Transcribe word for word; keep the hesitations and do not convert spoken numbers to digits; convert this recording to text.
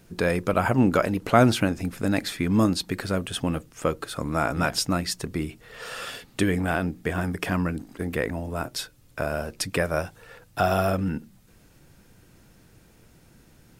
day, but I haven't got any plans for anything for the next few months because I just want to focus on that, and yeah. that's nice to be doing that and behind the camera and, and getting all that uh, together. Um,